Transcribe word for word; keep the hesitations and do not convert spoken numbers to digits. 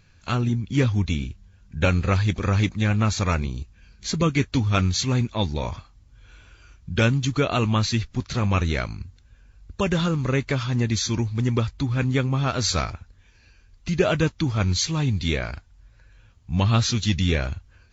alim Yahudi, dan rahib-rahibnya Nasrani sebagai Tuhan selain Allah, dan juga Al-Masih putra Maryam, padahal mereka hanya disuruh menyembah Tuhan yang Maha Esa. Tidak ada Tuhan selain Dia. Maha suci Dia